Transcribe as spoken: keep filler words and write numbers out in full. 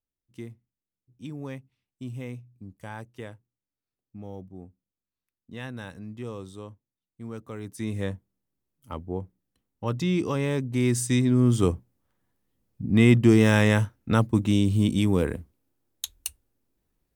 ike inwe ihe nke aka ma ọ bụ ya na ndị ọzọ inwekọrịta ihe. Abụọ, ọ dịghị onye ga-esi n'ụzọ na-edoghị anya napụ gị ihe ị nwere.